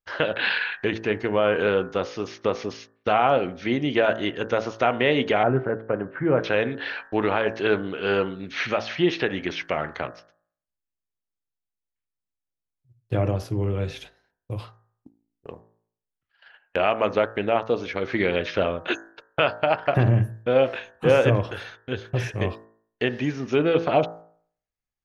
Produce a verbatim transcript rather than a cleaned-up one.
Ich denke mal, äh, dass es, dass es da weniger, äh, dass es da mehr egal ist als bei einem Führerschein, wo du halt ähm, ähm, was Vierstelliges sparen kannst. Ja, da hast du wohl recht. Doch. So. Ja, man sagt mir nach, dass ich häufiger recht habe. Ja, ja, Hast du in, auch. Hast du auch. in diesem Sinne verabschiede